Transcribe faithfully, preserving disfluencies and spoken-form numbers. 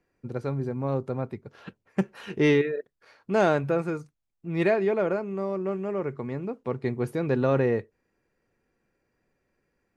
contra zombies en modo automático. Y no, entonces, mira, yo la verdad no, no, no lo recomiendo porque en cuestión de lore